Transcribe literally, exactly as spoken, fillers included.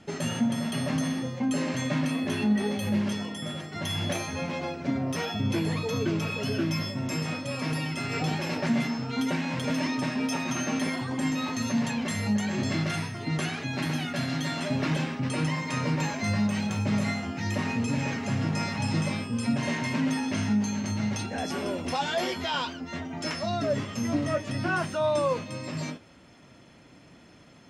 ¡Para Ica! ¡Ay, un cochinazo!